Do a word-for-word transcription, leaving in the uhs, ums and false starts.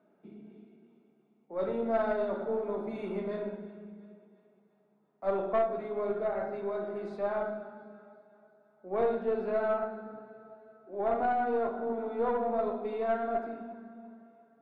ولما يكون فيه من القبر والبعث والحساب والجزاء وما يكون يوم القيامة